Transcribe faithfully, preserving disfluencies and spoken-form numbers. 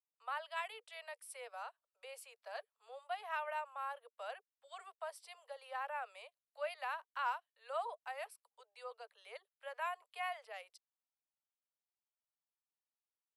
मालगाड़ी ट्रेनक सेवा बेसीतर मुंबई हावड़ा मार्ग पर पूर्व पश्चिम गलियारामे कोयला आ लौह अयस्क उद्योगक लेल प्रदान कयल जाइत